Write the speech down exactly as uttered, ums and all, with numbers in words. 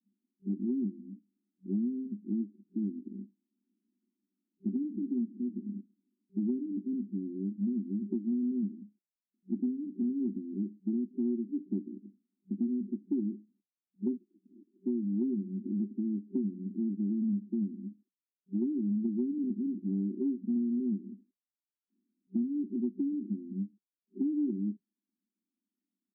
But really, why is slavery? For those who don't recognize, the Roman Empire now is no more. If you want to know about it, let's go to history. If you want to see it, let's say ruins of the Colosseum or the Roman Forum. Rome, the Roman Empire, is no more. And at the same time, here is